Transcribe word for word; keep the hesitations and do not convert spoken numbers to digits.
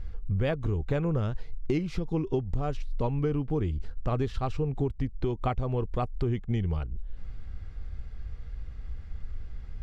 ব্যগ্র, কেননা এই সকল অভ্যাস স্তম্ভের উপরেই তাঁদের শাসন কর্তৃত্ব কাঠামোর প্রাত্যহিক নির্মাণ।